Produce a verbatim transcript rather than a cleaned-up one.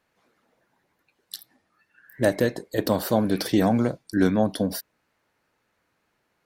La tête est en forme de triangle, le menton fin.